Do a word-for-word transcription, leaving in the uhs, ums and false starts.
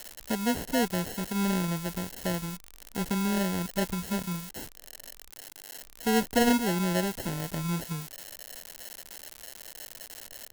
But Miss Phoebus was a man of about thirty, with a mild and open countenance. He was evidently a little taller than his niece.